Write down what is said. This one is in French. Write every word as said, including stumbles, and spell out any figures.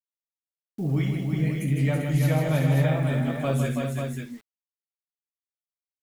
Oui, oui, il y a plusieurs manières de ne pas aimer.